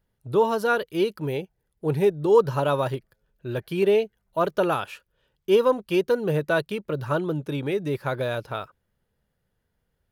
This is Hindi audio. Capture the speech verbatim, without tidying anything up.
दो हजार एक में, उन्हें दो धारावाहिक, लकीरें और तलाश एवं केतन मेहता की प्रधान मंत्री में देखा गया था।